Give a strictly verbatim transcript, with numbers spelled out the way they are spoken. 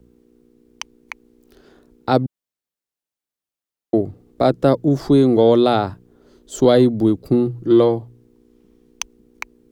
Pátá Ufue Ngọla Suaibukun Lọ